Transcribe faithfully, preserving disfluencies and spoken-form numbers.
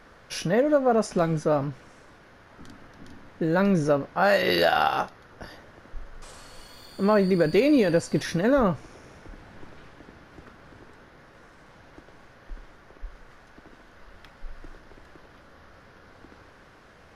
Schnell oder war das langsam? Langsam, Alter. Dann mache ich lieber den hier, das geht schneller.